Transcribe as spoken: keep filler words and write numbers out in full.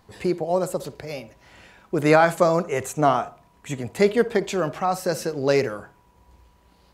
people, all that stuff's a pain. With the iPhone, it's not, because you can take your picture and process it later.